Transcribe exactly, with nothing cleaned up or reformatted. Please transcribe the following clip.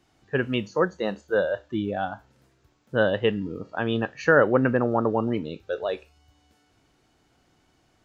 could have made Swords Dance the the uh, the hidden move. I mean, sure, it wouldn't have been a one to one remake, but like,